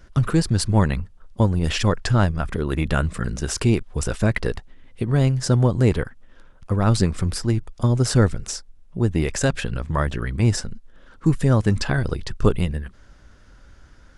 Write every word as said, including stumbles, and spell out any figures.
On Christmas morning, only a short time after Lady Dunfern's escape was effected, it rang somewhat later, arousing from sleep all the servants, with the exception of Marjorie Mason, who failed entirely to put in an